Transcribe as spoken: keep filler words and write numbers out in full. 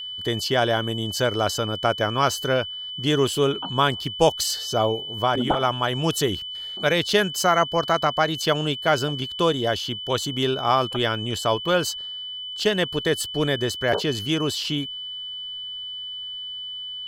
potențiale amenințări la sănătatea noastră, virusul monkeypox sau variola maimuței. Recent s-a raportat apariția unui caz în Victoria și posibil a altuia în New South Wales. Ce ne puteți spune despre acest virus și